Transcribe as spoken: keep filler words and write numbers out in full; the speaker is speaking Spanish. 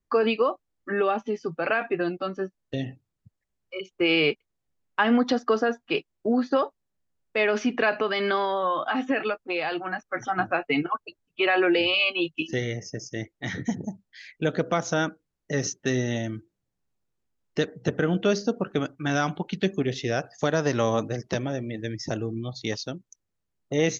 código lo hace súper rápido. Entonces, Sí. este, hay muchas cosas que uso, pero sí trato de no hacer lo que algunas personas hacen, ¿no? Que ni siquiera lo leen y que... Sí, sí, sí. Lo que pasa, este, te, te pregunto esto porque me, me da un poquito de curiosidad, fuera de lo, del tema de, mi- de mis alumnos y eso. Es